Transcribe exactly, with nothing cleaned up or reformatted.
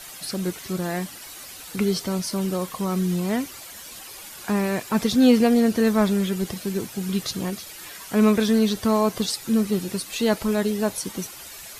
osoby, które gdzieś tam są dookoła mnie, a też nie jest dla mnie na tyle ważne, żeby to wtedy upubliczniać, ale mam wrażenie, że to też, no wiecie, to sprzyja polaryzacji, to jest